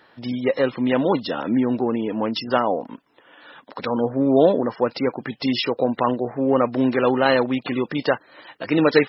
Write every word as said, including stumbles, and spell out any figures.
ya elfu mia moja miongoni mwa nchi zao. Mkutano huo unafuatia kupitishwa kwa mpango huo na bunge la Ulaya wiki iliyopita, lakini mataifa